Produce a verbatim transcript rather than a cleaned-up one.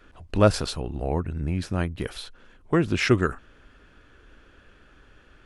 Bless us, O Lord, in these thy gifts. Where's the sugar?